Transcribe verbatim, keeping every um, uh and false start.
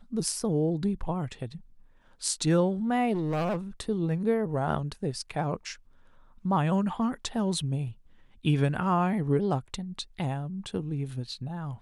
the soul departed, still may love to linger round this couch. My own heart tells me, even I reluctant am to leave it now.